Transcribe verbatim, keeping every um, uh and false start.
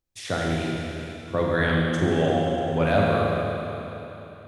shiny program, tool, whatever,